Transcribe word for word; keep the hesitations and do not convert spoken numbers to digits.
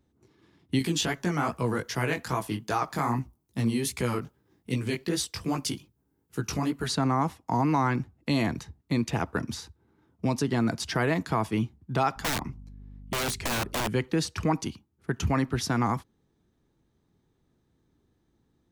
You can check them out over at trident coffee dot com and use code Invictus twenty for twenty percent off online and in tap rooms. Once again, that's trident coffee dot com. Use code Invictus twenty for twenty percent off.